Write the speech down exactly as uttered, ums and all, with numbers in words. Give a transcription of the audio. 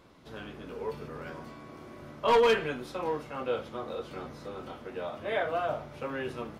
Doesn't have anything to orbit around. Oh, wait a minute, the sun orbits around us, not us around the sun, I forgot. Yeah, loud. For some reason I'm